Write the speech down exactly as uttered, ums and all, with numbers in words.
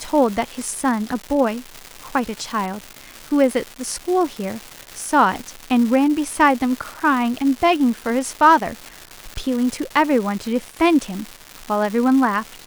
told that his son, a boy, quite a child, who is at the school here, saw it and ran beside them crying and begging for his father, appealing to everyone to defend him, while everyone laughed